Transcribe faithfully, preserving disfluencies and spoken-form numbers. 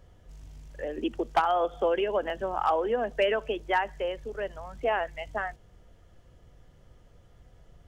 el diputado Osorio con esos audios. Espero que ya esté su renuncia en esa